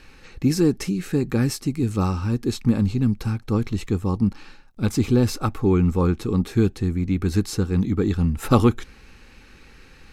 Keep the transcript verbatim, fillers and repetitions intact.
Diese tiefe geistige Wahrheit ist mir an jenem Tag deutlich geworden, als ich Les abholen wollte und hörte, wie die Besitzerin über ihren verrückten